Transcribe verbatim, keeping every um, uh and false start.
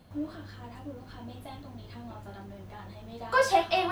ลูกค้าคะถ้าคุณลูกค้าไม่แจ้งตรงนี้ทางเราจะดำเนินการให้ไม่ได้ก็เช็คเอง